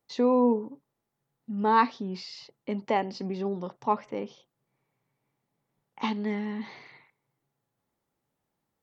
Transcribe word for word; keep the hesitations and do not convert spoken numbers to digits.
zo magisch, intens en bijzonder, prachtig. En uh,